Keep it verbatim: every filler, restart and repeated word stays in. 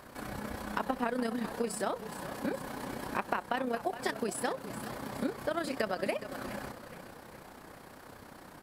아빠 바로 내고 잡고 있어? 응? 아빠 아빠는 거야 꼭 잡고 있어? 응? 떨어질까봐 그래?